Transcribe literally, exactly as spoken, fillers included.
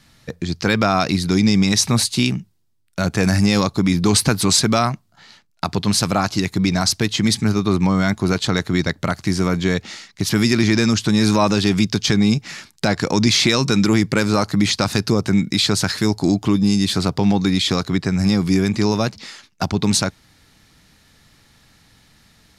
že treba ísť do inej miestnosti, ten hnev akoby dostať zo seba a potom sa vrátiť akoby naspäť. Čiže my sme toto s mojou Jankou začali akoby tak praktizovať, že keď sme videli, že jeden už to nezvláda, že je vytočený, tak odišiel, ten druhý prevzal akoby štafetu a ten išiel sa chvíľku ukludniť, išiel sa pomodliť, išiel akoby ten hnev vyventilovať a potom sa